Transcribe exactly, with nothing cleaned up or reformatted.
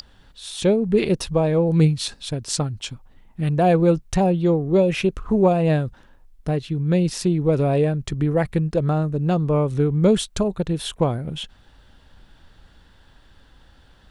"So be it by all means," said Sancho, "and I will tell your worship who I am, that you may see whether I am to be reckoned among the number of the most talkative squires."